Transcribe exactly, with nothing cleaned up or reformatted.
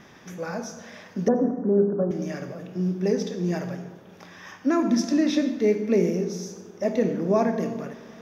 flask that is placed by nearby, placed nearby. Now distillation take place at a lower temperature.